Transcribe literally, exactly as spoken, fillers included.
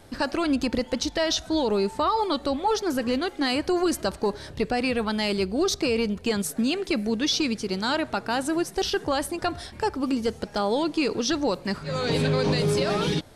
Мехатроники предпочитаешь флору и фауну, то можно заглянуть на эту выставку. Препарированная лягушка и рентген-снимки будущие ветеринары показывают старшеклассникам, как выглядят патологии у животных. Инородное тело.